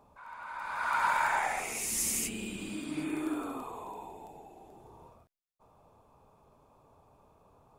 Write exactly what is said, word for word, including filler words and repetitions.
I see you.